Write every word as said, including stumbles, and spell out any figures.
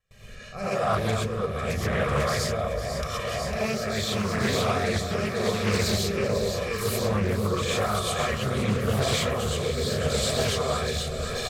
I just prepare myself. As I soon realized that those skills before the first shots, I dreamed professionals with a specialized